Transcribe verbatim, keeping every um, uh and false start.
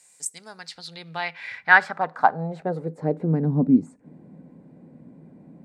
Das nehmen wir manchmal so nebenbei. Ja, ich habe halt gerade nicht mehr so viel Zeit für meine Hobbys.